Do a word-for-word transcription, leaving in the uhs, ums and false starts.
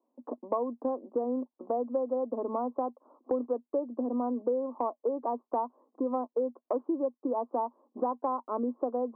बौद्ध जैन वेगवेगळे धर्म आसात, पूण प्रत्येक धर्मान देव हो एक आसता किंवा एक अशी व्यक्ती आसा जाका आमी सगळे